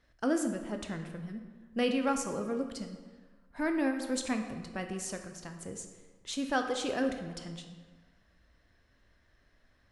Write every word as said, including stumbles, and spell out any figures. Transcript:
Elizabeth had turned from him. Lady Russell overlooked him. Her nerves were strengthened by these circumstances. She felt that she owed him attention.